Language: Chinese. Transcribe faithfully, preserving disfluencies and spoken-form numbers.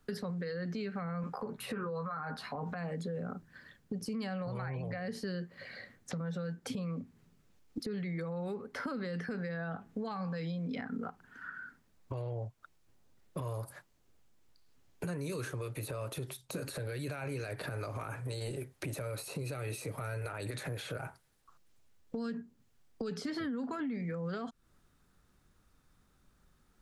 会从别的地方去罗马朝拜，这样。今年罗马应该是、哦、怎么说，挺就旅游特别特别旺的一年吧。哦哦，那你有什么比较，就在整个意大利来看的话，你比较倾向于喜欢哪一个城市啊？我我其实如果旅游的话，